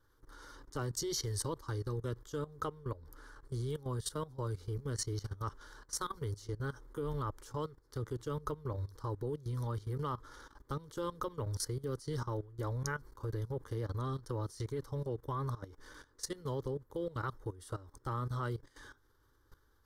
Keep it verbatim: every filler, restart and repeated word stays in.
就係之前所提到嘅張金龍以外傷害險嘅事情啊。三年前呢，姜立春就叫張金龍投保意外險啦。等張金龍死咗之後，又呃佢哋屋企人啦，就話自己通過關係先攞到高額賠償，但係